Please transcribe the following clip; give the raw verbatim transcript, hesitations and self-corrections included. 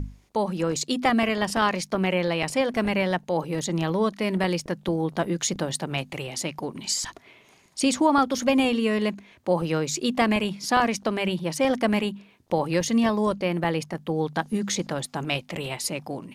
Pohjois-Itämerellä, Saaristomerellä ja Selkämerellä pohjoisen ja luoteen välistä tuulta yksitoista metriä sekunnissa. Siis huomautus veneilijöille: Pohjois-Itämeri, Saaristomeri ja Selkämeri, pohjoisen ja luoteen välistä tuulta yksitoista metriä sekunnissa.